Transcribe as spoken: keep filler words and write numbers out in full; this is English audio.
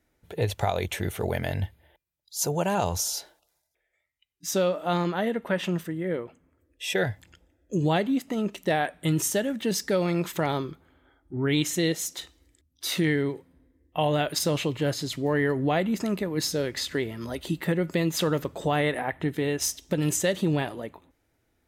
is probably true for women. So what else? So um, I had a question for you. Sure. Why do you think that instead of just going from racist to all-out social justice warrior, why do you think it was so extreme? Like, he could have been sort of a quiet activist, but instead he went, like,